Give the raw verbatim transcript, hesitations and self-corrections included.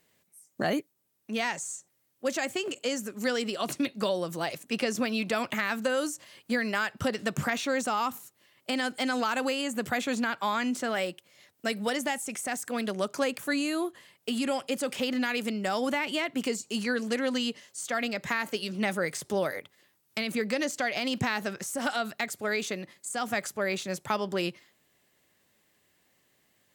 right? Yes. Which I think is really the ultimate goal of life, because when you don't have those, you're not put, the pressure is off in a, in a lot of ways. The pressure is not on to like, like, what is that success going to look like for you? You don't, it's okay to not even know that yet, because you're literally starting a path that you've never explored. And if you're going to start any path of, of exploration, self-exploration is probably